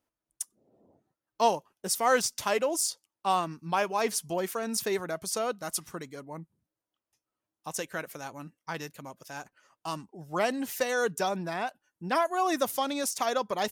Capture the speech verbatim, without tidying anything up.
Oh, as far as titles, um, My Wife's Boyfriend's Favorite Episode. That's a pretty good one. I'll take credit for that one. I did come up with that. Um, Ren Fair Done That. Not really the funniest title, but I